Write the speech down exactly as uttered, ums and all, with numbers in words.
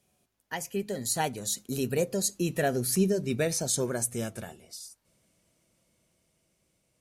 Ha escrito ensayos, libretos y traducido diversas obras teatrales.